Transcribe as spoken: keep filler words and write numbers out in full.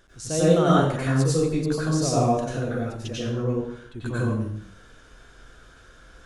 The same night the Council of People's Commissar telegraphed to General Ducommun,